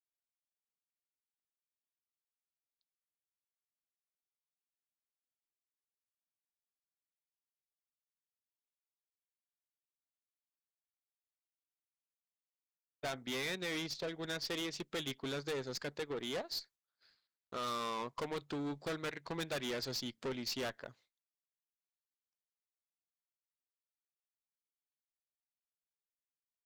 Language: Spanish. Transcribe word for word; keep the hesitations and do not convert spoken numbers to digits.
También he visto algunas series y películas de esas categorías. Ah, como tú, ¿cuál me recomendarías así, policíaca?